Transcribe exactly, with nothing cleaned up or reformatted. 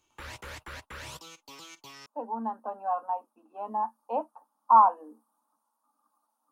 Según Antonio Arnaiz Villena et al.